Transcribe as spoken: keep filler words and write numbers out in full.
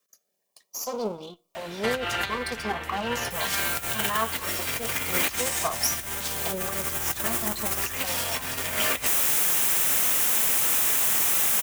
Suddenly, a huge quantity of iron smoke came out of the pit in two puffs and went straight into the sky.